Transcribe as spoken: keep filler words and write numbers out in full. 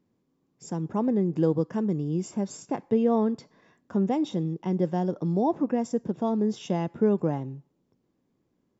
some prominent global companies have stepped beyond convention and developed a more progressive performance share programme